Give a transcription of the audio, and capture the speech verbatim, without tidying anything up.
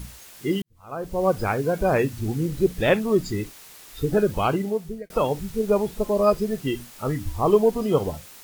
এই ভাড়ায় পাওয়া জায়গাটায় জমির যে প্ল্যান রয়েছে সেখানে বাড়ির মধ্যেই একটা অফিসের ব্যবস্থা করা আছে দেখে আমি ভালো মতনই অবাক।